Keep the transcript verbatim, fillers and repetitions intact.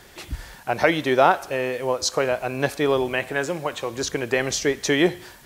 And how you do that, uh, well, it's quite a, a nifty little mechanism, which I'm just going to demonstrate to you.